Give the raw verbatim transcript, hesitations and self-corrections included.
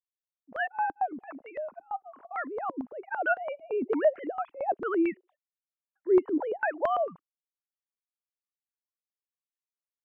Recently, I love